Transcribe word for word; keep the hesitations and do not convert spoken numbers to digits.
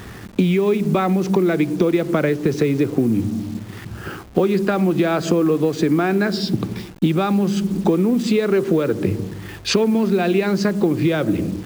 Y hoy vamos con la victoria para este seis de junio. Hoy estamos ya a solo dos semanas y vamos con un cierre fuerte. Somos la alianza confiable.